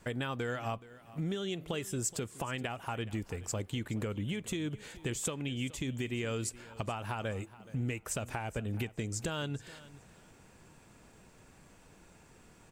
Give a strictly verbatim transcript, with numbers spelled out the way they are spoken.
Right now, there are a million places to find out how to do things. Like, you can go to YouTube. There's so many YouTube videos about how to make stuff happen and get things done.